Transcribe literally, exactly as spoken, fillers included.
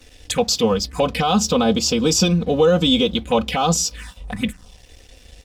Top Stories podcast on A B C Listen or wherever you get your podcasts, and hit